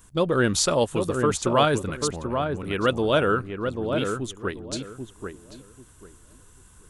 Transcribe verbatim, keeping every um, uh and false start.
Melbury himself was the first to rise the next morning. When he had read the letter, his relief was great.